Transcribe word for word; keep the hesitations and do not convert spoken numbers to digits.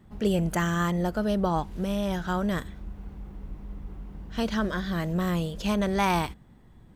เปลี่ยนจานแล้วก็ไปบอกแม่เขาน่ะให้ทำอาหารใหม่แค่นั้นแหละ